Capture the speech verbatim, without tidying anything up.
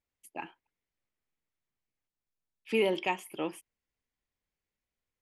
Está. Fidel Castro.